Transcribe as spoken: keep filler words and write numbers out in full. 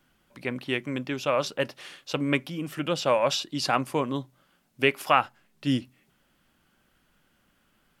igennem kirken, men det er jo så også, at så magien flytter sig også i samfundet væk fra de